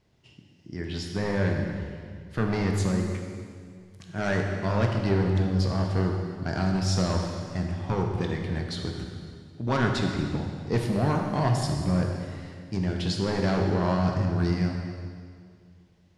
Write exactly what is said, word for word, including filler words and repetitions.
you're just there. And for me, it's like, all right, all I can do right now is offer my honest self and hope that it connects with one or two people. If more, awesome, but, you know, just lay it out raw and real.